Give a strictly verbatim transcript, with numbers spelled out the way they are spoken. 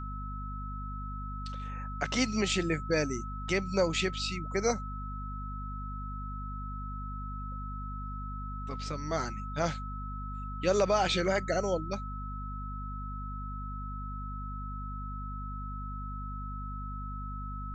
اكيد مش اللي في بالي، جبنه وشيبسي وكده. طب سمعني ها، يلا بقى عشان الواحد جعان والله.